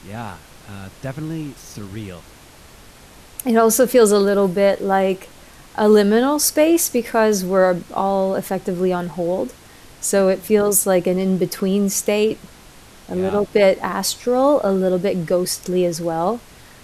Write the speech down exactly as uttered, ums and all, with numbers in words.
Yeah, uh, definitely surreal. It also feels a little bit like a liminal space because we're all effectively on hold. So it feels like an in-between state, a Yeah. little bit astral, a little bit ghostly as well.